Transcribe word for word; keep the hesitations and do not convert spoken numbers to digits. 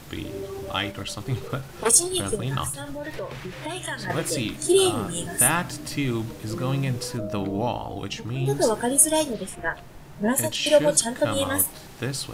be light or something, but apparently not. So let's see, uh, that tube is going into the wall, which means it should come out this way.